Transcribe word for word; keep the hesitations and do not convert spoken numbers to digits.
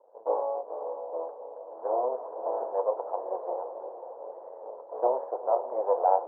Those should never become museums. Those should not be the last